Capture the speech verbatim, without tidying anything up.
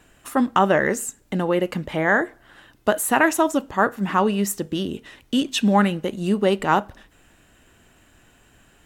from others in a way to compare, but set ourselves apart from how we used to be. Each morning that you wake up,